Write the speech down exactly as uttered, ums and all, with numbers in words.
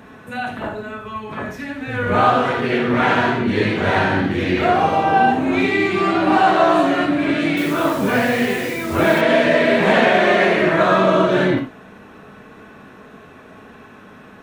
The hell of a way to be rollicking randy dandy. Oh, we will roll and we will way, way, hey, rolling.